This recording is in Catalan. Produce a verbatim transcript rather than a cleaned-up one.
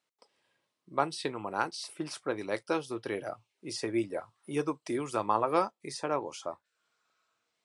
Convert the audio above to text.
Van ser nomenats fills predilectes d'Utrera i Sevilla i adoptius de Màlaga i Saragossa.